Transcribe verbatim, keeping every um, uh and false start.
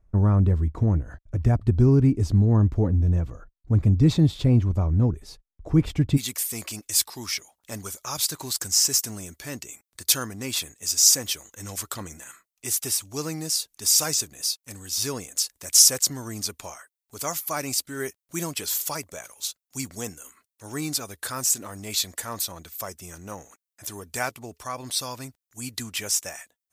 around every corner, adaptability is more important than ever. When conditions change without notice, quick strategic thinking is crucial. And with obstacles consistently impending, determination is essential in overcoming them. It's this willingness, decisiveness, and resilience that sets Marines apart. With our fighting spirit, we don't just fight battles, we win them. Marines are the constant our nation counts on to fight the unknown. And through adaptable problem solving, we do just that.